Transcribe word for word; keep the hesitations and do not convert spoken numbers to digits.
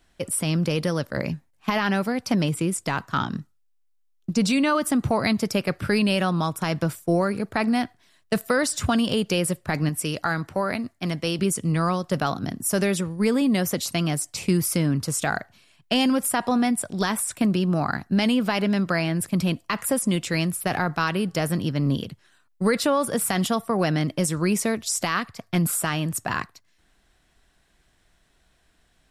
It's same-day delivery. Head on over to Macy's dot com. Did you know it's important to take a prenatal multi before you're pregnant? The first twenty-eight days of pregnancy are important in a baby's neural development, so there's really no such thing as too soon to start. And with supplements, less can be more. Many vitamin brands contain excess nutrients that our body doesn't even need. Rituals Essential for Women is research-stacked and science-backed.